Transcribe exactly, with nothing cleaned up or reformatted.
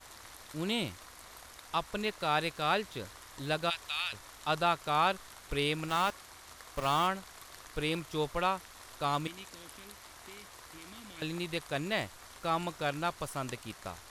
उ'नें अपने कार्यकाल च लगातार अदाकार प्रेम नाथ, प्राण, प्रेम चोपड़ा, कामिनी कौशल ते हेमा मालिनी दे कन्नै कम्म करना पसंद कीता।